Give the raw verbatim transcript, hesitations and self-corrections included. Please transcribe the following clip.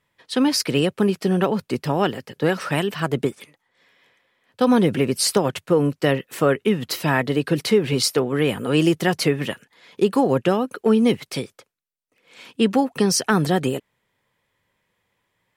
som jag skrev på nittonhundraåttiotalet då jag själv hade bin. De har nu blivit startpunkter för utfärder i kulturhistorien och i litteraturen, i gårdag och i nutid. I bokens andra del